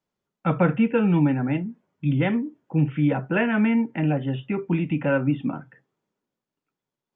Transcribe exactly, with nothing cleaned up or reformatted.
A partir del nomenament, Guillem confià plenament en la gestió política de Bismarck.